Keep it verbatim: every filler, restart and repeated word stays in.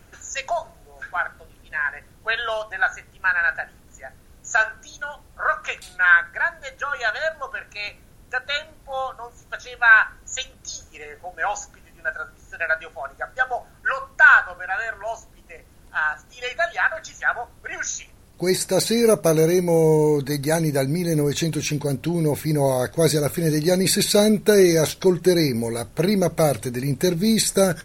secondo quarto di finale, quello della settimana natalizia. Santino Rocche, una grande gioia averlo perché da tempo non si faceva sentire come ospite di una trasmissione radiofonica. Abbiamo lottato per averlo ospite a Stile Italiano e ci siamo riusciti. Questa sera parleremo degli anni dal millenovecentocinquantuno fino a quasi alla fine degli anni sessanta e ascolteremo la prima parte dell'intervista